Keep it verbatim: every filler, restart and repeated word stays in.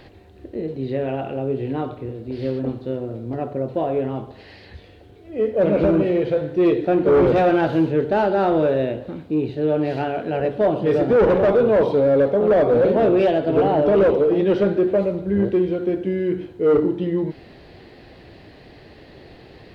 E diceva la, la vicina, che diceva che non si morava poi, io no. E hanno sentito. Quando dicevano la sensibilità, e si dava la risposta. E c'était au repas de noces, à la tablade. Oui, oui, à la tablade. Alors, ils ne sentaient pas non plus, ils étaient tu, coutillou.